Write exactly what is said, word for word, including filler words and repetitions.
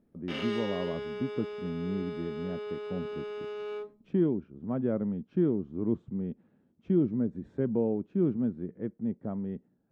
vyvoláva zbytočne niekde nejaké konflikty. Či už s Maďarmi, či už s Rusmi, či už medzi sebou, či už medzi etnikami.